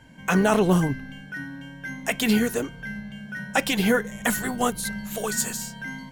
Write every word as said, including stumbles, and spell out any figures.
I'm not alone. I can hear them. I can hear everyone's voices.